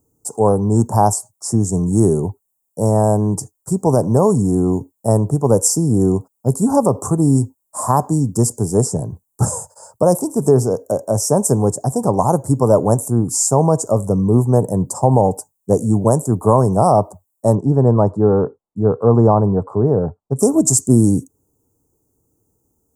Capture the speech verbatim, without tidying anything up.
or a new path choosing you. And people that know you and people that see you, like you have a pretty happy disposition. But I think that there's a, a sense in which I think a lot of people that went through so much of the movement and tumult that you went through growing up, and even in like your your early on in your career, that they would just be